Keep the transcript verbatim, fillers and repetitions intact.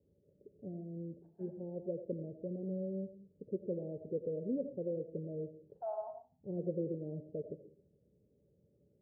And you have like the muscle memory. It takes a while to get there. I think it's probably like the most aggravating aspect of